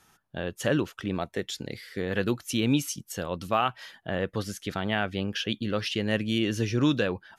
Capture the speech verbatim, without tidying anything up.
celów klimatycznych, redukcji emisji C O dwa, pozyskiwania większej ilości energii ze źródeł